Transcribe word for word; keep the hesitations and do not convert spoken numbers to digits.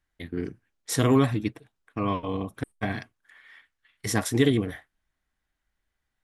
yang seru lah gitu. Kalau Kak Ishak sendiri gimana?